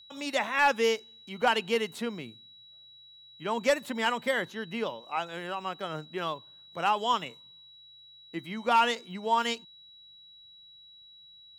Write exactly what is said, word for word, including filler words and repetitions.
want me to have it, you got to get it to me. You don't get it to me, I don't care. It's your deal. I, I'm not going to, you know, but I want it. If you got it, you want it.